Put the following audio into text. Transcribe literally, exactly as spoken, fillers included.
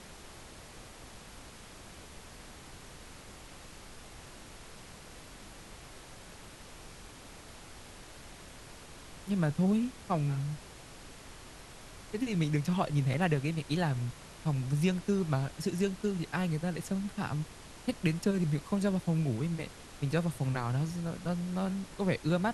Nhưng mà thôi, phòng cái gì mình đừng cho họ nhìn thấy là được ấy, mình ý là phòng riêng tư mà, sự riêng tư thì ai người ta lại xâm phạm. Khách đến chơi thì mình không cho vào phòng ngủ ấy mẹ, mình cho vào phòng nào nó nó nó, nó có vẻ ưa mắt.